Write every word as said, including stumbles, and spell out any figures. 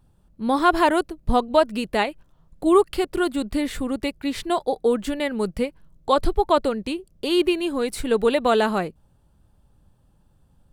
মহাভারত, ভগবদ্ গীতায়, কুরুক্ষেত্র যুদ্ধের শুরুতে কৃষ্ণ ও অর্জুনের মধ্যে কথোপকথনটি এই দিনই হয়েছিল বলে বলা হয়।